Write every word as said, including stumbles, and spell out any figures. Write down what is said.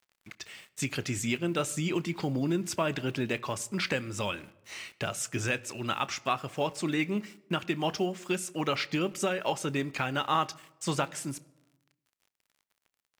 Sie kritisieren, dass sie und die Kommunen zwei Drittel der Kosten stemmen sollen. Das Gesetz ohne Absprache vorzulegen, nach dem Motto Friss oder stirb, sei außerdem keine Art, so Sachsens